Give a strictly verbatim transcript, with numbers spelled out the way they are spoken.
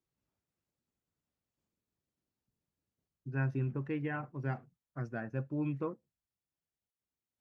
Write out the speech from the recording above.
O sea, siento que ya, o sea, hasta ese punto